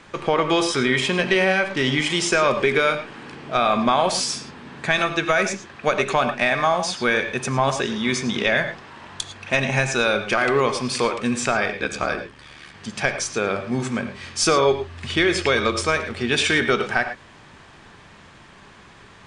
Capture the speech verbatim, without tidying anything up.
The portable solution that they have, they usually sell a bigger uh, mouse kind of device, what they call an air mouse, where it's a mouse that you use in the air, and it has a gyro of some sort inside that's how it detects the movement. So here's what it looks like. Okay, just show you a bit of the pack.